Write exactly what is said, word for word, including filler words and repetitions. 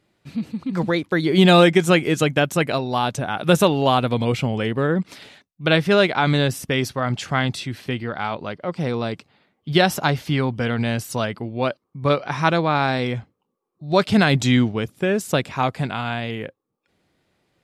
great for you. You know, like it's like it's like that's like a lot to add. That's a lot of emotional labor. But I feel like I'm in a space where I'm trying to figure out like, okay, like, yes, I feel bitterness. Like what, but how do I, what can I do with this? Like, how can I